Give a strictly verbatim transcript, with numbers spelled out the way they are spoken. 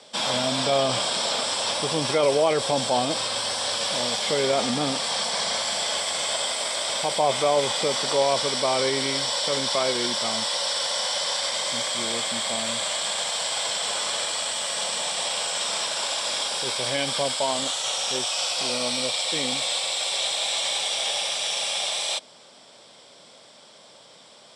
And uh, this one's got a water pump on it. I'll show you that in a minute. Pop-off valve is set to go off at about eighty, seventy-five, eighty pounds. Seems to be working fine. There's a hand pump on it in case you don't have enough steam.